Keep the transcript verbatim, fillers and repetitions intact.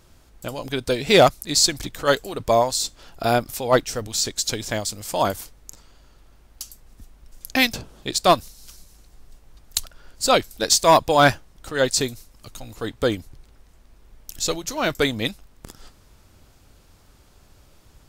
Now what I'm going to do here is simply create all the bars um, for eight six six two thousand five. And it's done. So let's start by creating a concrete beam. So we'll draw our beam in.